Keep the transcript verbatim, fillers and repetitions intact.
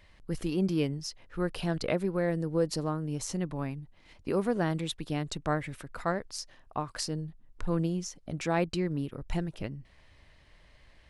With the Indians, who were camped everywhere in the woods along the Assiniboine, the overlanders began to barter for carts, oxen, ponies, and dried deer meat or pemmican.